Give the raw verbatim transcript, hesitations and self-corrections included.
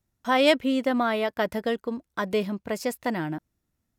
ഭയഭീതമായ കഥകൾക്കും അദ്ദേഹം പ്രശസ്തനാണ്.